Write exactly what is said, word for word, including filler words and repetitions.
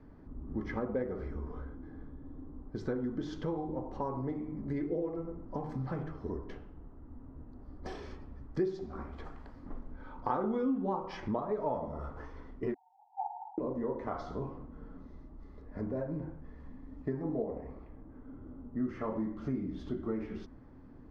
which I beg of you, is that you bestow upon me the order of knighthood. This night, I will watch my armor in of your castle, and then, in the morning, you shall be pleased to graciously